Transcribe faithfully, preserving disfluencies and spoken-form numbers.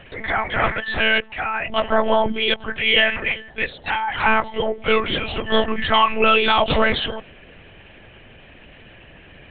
Count on the third time, never won't be for the ending. This time, have no build system, John Willie operation.